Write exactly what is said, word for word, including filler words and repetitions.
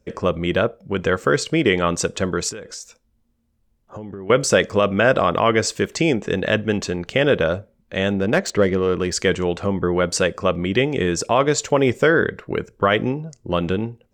Club meetup with their first meeting on September sixth. Homebrew Website Club met on August fifteenth in Edmonton, Canada, and the next regularly scheduled Homebrew Website Club meeting is August twenty-third with Brighton, London,